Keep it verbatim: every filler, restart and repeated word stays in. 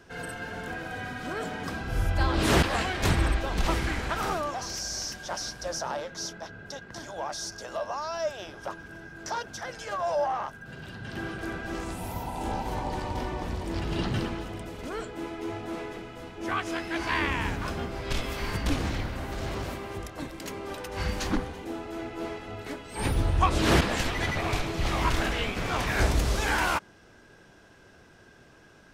Yes, just as I expected, you are still alive. Continue! Joshua Kazan!